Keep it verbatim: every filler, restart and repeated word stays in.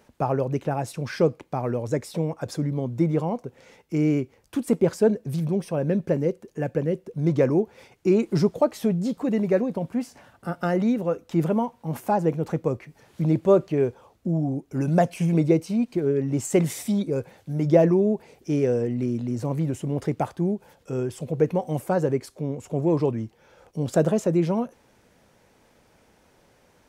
par leurs déclarations choc, par leurs actions absolument délirantes. Et toutes ces personnes vivent donc sur la même planète, la planète Mégalo. Et je crois que ce Dico des mégalos est en plus un, un livre qui est vraiment en phase avec notre époque. Une époque où le matu médiatique, les selfies mégalos et les, les envies de se montrer partout sont complètement en phase avec ce qu'on ce qu'on voit aujourd'hui. On s'adresse à des gens